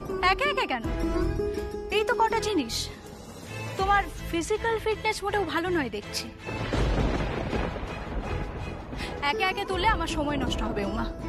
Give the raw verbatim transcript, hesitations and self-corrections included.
একা একা কেন? এই তো কটা জিনিস। তোমার ফিজিক্যাল ফিটনেস মোটেও ভালো নয় দেখছি। একে একে তুললে আমার সময় নষ্ট হবে উমা।